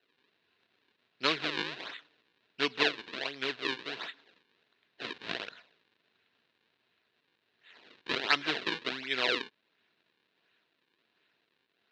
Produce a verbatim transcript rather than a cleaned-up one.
No human, no bird flying, no bird. I'm just hoping, you know,